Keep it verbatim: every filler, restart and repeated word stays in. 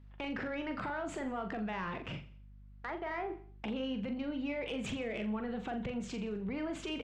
And Karina Carlson, welcome back. Hi, guys. Hey, the new year is here, and one of the fun things to do in real estate